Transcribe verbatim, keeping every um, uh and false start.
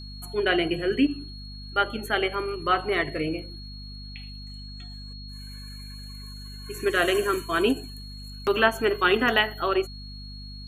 Spoon डालेंगे हल्दी, बाकी मसाले हम बाद में ऐड करेंगे। इसमें डालेंगे हम पानी, दो गिलास मैंने पानी डाला है और इस